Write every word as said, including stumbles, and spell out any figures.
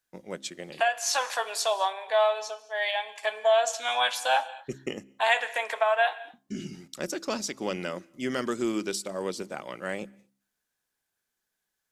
What you gonna? That's some from so long ago. I was a very young kid the last time I watched that. I had to think about it. It's a classic one, though. You remember who the star was of that one, right?